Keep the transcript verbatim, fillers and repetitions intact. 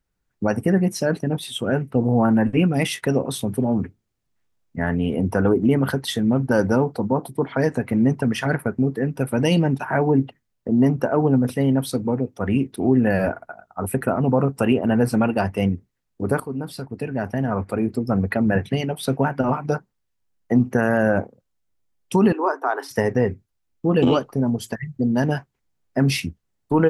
وبعد كده جيت سألت نفسي سؤال، طب هو أنا ليه ما عيش كده أصلا طول عمري؟ يعني أنت لو ليه ما خدتش المبدأ ده وطبقته طول حياتك، إن أنت مش عارف هتموت إمتى، فدايما تحاول إن أنت أول ما تلاقي نفسك بره الطريق تقول آه، على فكرة أنا بره الطريق، أنا لازم أرجع تاني. وتاخد نفسك وترجع تاني على الطريق وتفضل مكمل، تلاقي نفسك واحدة واحدة أنت طول الوقت على استعداد. طول الوقت أنا مستعد إن أنا امشي. طول